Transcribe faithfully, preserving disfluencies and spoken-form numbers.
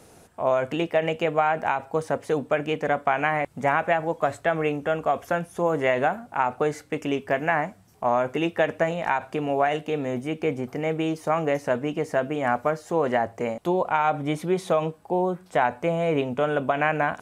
और क्लिक करने के बाद आपको सबसे ऊपर की तरफ आना है, जहाँ पे आपको कस्टम रिंगटोन का ऑप्शन शो हो जाएगा, आपको इस पर क्लिक करना है। और क्लिक करते ही आपके मोबाइल के म्यूजिक के जितने भी सॉन्ग है सभी के सभी यहाँ पर शो हो जाते हैं। तो आप जिस भी सॉन्ग को चाहते हैं रिंगटोन बनाना,